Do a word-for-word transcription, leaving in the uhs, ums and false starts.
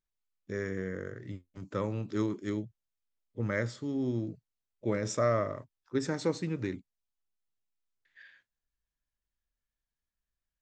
É, então eu, eu começo com essa, com esse raciocínio dele.